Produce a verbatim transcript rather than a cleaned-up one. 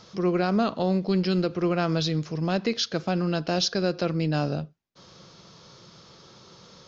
programa o un conjunt de programes informàtics que fan una tasca determinada.